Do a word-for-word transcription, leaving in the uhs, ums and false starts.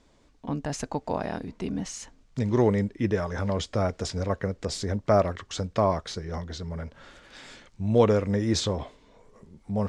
on tässä koko ajan ytimessä. Niin Gruunin ideaalihan olisi tämä, että sinne rakennettaisiin siihen päärakennuksen taakse johonkin semmoinen moderni iso